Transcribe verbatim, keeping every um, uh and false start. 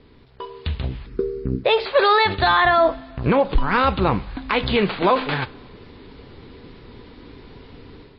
Thanks for the lift, Otto. No problem. I can float now.